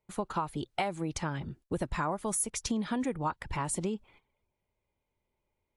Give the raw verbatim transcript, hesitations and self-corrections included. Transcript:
full coffee every time with a powerful sixteen hundred watt capacity.